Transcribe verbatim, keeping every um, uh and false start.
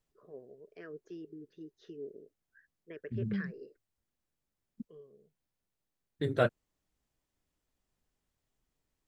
ของ แอล จี บี ที คิว ในประเทศไทยอืมซึ่งตอน